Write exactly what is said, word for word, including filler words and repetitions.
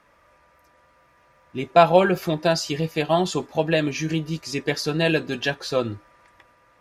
Les paroles font ainsi référence aux problèmes juridiques et personnels de Jackson.